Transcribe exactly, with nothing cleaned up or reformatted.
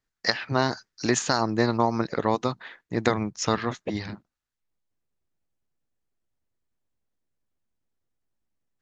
احنا لسه عندنا نوع من الإرادة نقدر نتصرف بيها.